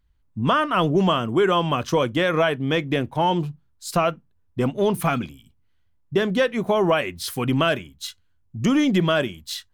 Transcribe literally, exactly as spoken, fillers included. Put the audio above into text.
Man and woman wey don mature get right make dem come start dem own family. Dem get equal rights for the marriage, during the marriage,